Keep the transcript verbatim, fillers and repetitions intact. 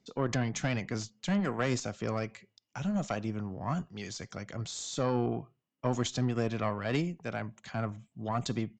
or during training, because during a race, I feel like, I don't know if I'd even want music. Like I'm so overstimulated already that I kind of want to be